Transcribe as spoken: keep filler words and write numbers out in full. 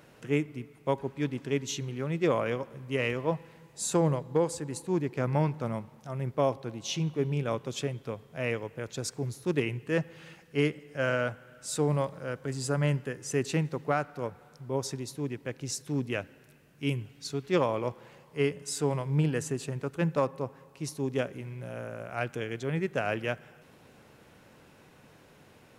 di poco più di tredici milioni di euro, di euro. Sono borse di studio che ammontano a un importo di cinquemilaottocento euro per ciascun studente e eh, sono eh, precisamente seicentoquattro borse di studio per chi studia in Sudtirolo e sono milleseicentotrentotto chi studia in eh, altre regioni d'Italia